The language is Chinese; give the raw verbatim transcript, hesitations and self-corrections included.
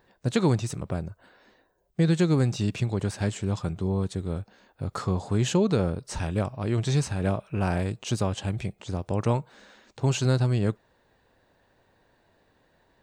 那这个问题怎么办呢？面对这个问题，苹果就采取了很多这个呃可回收的材料啊，用这些材料来制造产品、制造包装。同时呢，他们也